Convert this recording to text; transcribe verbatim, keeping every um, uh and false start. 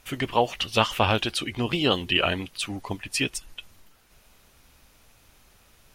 für gebraucht, Sachverhalte zu ignorieren, die einem zu kompliziert sind.